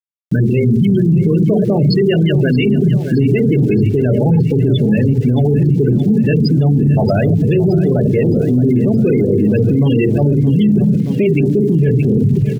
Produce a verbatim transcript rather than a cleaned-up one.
Malgré une diminution importante ces dernières années, les entreprises et la branche professionnelle qui enregistrent le plus d'accidents de travail, raison pour laquelle les employeurs des bâtiments et des travaux publics paient des cotisations.